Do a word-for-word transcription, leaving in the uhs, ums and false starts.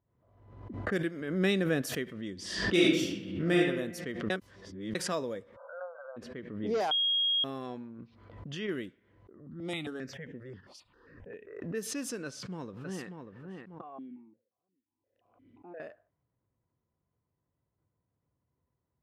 Could main events pay-per-views. Gage, main events pay-per-views. Max Holloway, events pay-per-views. Yeah. Um, Jiri, main events pay-per-views. This isn't a small event. A small event. Um, uh,